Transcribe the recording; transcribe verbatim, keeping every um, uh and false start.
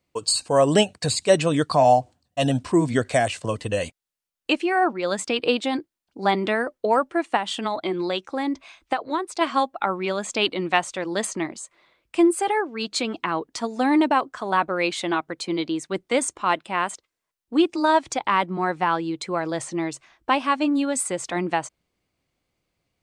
for a link to schedule your call and improve your cash flow today. If you're a real estate agent, lender, or professional in Lakeland that wants to help our real estate investor listeners, consider reaching out to learn about collaboration opportunities with this podcast. We'd love to add more value to our listeners by having you assist our investors.